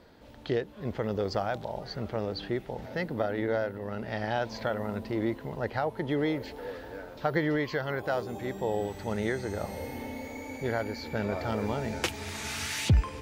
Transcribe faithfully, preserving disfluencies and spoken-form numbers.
get in front of those eyeballs, in front of those people. Think about it. You had to run ads, try to run a T V commercial. Like, how could you reach, how could you reach one hundred thousand people twenty years ago? You'd have to spend a ton of money.